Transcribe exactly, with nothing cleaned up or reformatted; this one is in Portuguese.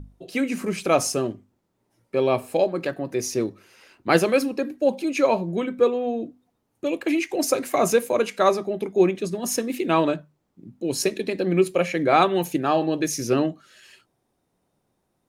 pouquinho de frustração pela forma que aconteceu, mas ao mesmo tempo um pouquinho de orgulho pelo, pelo que a gente consegue fazer fora de casa contra o Corinthians numa semifinal, né? Pô, cento e oitenta minutos para chegar numa final, numa decisão.